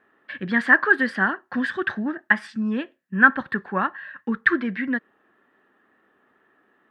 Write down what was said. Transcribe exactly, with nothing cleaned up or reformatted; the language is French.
Eh bien, c'est à cause de ça qu'on se retrouve à signer n'importe quoi au tout début de notre